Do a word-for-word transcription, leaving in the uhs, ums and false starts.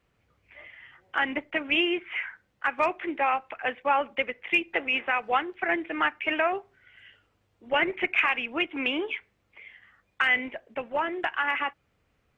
And the T Vs, I've opened up as well. There were three T Vs. I one for under my pillow, one to carry with me, and the one that I had